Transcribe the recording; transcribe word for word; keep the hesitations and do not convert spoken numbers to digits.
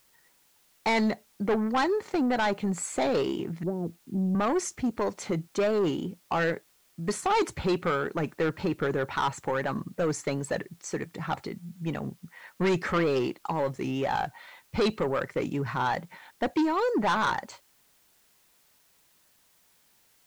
And the one thing that I can say that most people today are, besides paper, like their paper, their passport, um, those things that sort of have to, you know, recreate all of the uh, paperwork that you had. But beyond that,